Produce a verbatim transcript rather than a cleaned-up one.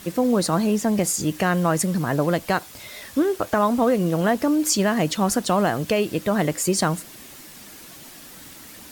峰會所犧牲嘅時間、耐性同埋努力㗎。咁特朗普形容呢，今次呢係錯失咗良機，亦都係歷史上